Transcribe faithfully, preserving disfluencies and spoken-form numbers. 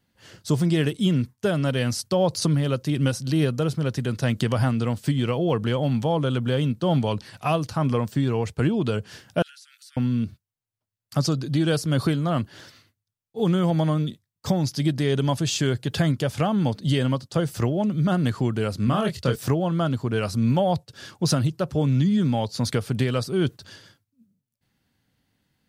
Så fungerar det inte när det är en stat som hela tiden, med ledare som hela tiden tänker vad händer om fyra år? Blir jag omvald eller blir jag inte omvald? Allt handlar om fyra årsperioder. Eller som, som, alltså det är ju det som är skillnaden. Och nu har man någon konstig idé där man försöker tänka framåt genom att ta ifrån människor deras mark, ta ifrån människor deras mat och sen hitta på ny mat som ska fördelas ut.